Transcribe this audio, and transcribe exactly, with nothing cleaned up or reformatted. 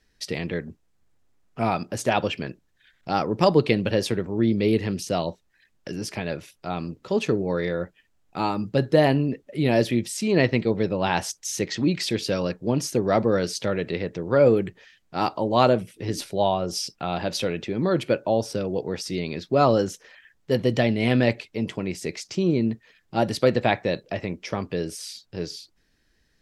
standard um, establishment uh, Republican, but has sort of remade himself as this kind of um, culture warrior. Um, but then, you know, as we've seen, I think over the last six weeks or so, like once the rubber has started to hit the road, uh, a lot of his flaws uh, have started to emerge. But also what we're seeing as well is that the dynamic in twenty sixteen, uh, despite the fact that I think Trump is has